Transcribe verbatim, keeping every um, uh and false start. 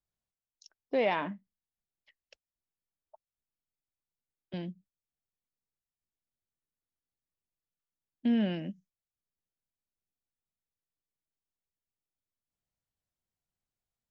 对呀，嗯嗯